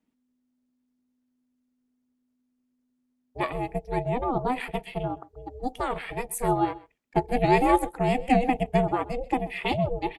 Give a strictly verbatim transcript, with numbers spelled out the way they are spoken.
لا هي كانت مليانة والله حاجات حلوة، كنا بنطلع رحلات سوا، كانت بيبقى ليها ذكريات جميلة جدا. وبعدين كان الحلو إن